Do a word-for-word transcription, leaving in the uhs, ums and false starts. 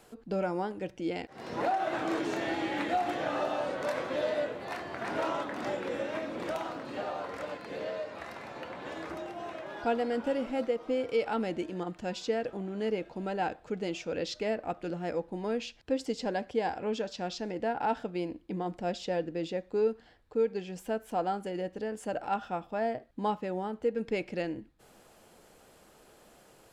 dorawan girtiye. Parlamenterê H D P ê Amedê İmam Taşyer û nûnerê Komela Kurdên Şoreşger Abdulhay Okumuş piştî çalakiya roja çarşemê de axivîn. İmam Taşyer dibêje ku Kurd ji sed salan zêdetir li ser axa xwe mafê wan tê binpêkirin.